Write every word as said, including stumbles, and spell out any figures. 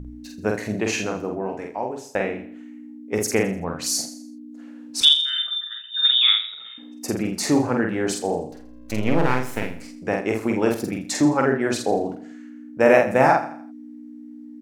the condition of the world, they always say it's getting worse. So, to be two hundred years old, and you and I think that if we live to be two hundred years old, that at that